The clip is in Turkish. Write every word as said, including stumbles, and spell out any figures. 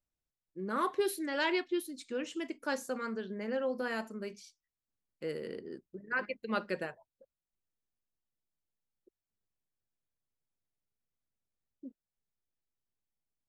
Ne yapıyorsun? Neler yapıyorsun? Hiç görüşmedik kaç zamandır. Neler oldu hayatında hiç? Ee, merak ettim hakikaten.